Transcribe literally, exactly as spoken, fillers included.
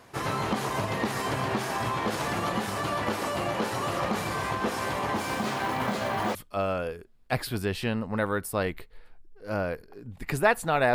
Uh, exposition whenever it's like, uh, because that's not